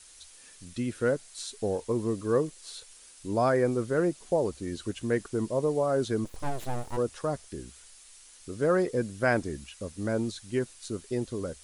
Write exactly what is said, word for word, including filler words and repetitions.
Defects or overgrowths lie in the very qualities which make them otherwise imposing or attractive, the very advantage of men's gifts of intellect